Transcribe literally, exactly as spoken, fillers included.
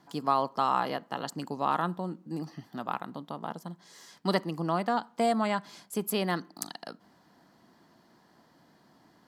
väkivaltaa ja tällaista niin kuin vaarantun, no vaarantuntua on väärä sana, mutta niin kuin noita teemoja. Sitten siinä